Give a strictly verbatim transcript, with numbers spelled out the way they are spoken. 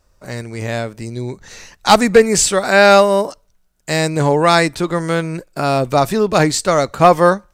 And we have the new Avi Ben Yisrael and Nehorai Tugerman uh, Vafilu Bahistara cover.